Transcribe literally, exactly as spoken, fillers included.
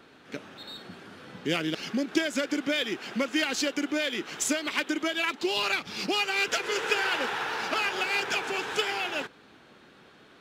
يعني ممتاز يا دربالي، ما تضيعش يا دربالي، سامح دربالي يلعب كوره والهدف الثالث، الهدف الثالث.